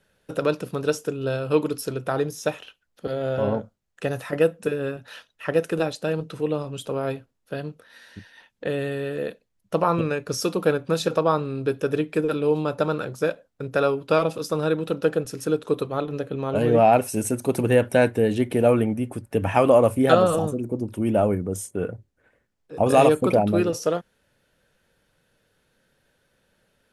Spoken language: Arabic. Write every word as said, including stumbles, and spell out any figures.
اتقبلت في مدرسة الهوجرتس للتعليم السحر، اه. فكانت حاجات حاجات كده عشتها من الطفولة مش طبيعية، فاهم؟ آه، طبعا قصته كانت ماشية طبعا بالتدريج كده، اللي هم تمن أجزاء. انت لو تعرف أصلا هاري بوتر ده كان سلسلة كتب، هل عندك المعلومة ايوه دي؟ عارف سلسله كتب اللي هي بتاعت جي كي راولينج دي، كنت بحاول اقرا فيها اه بس حسيت اه. الكتب طويله قوي. بس عاوز هي اعرف فكره كتب عنها طويلة كده. الصراحة.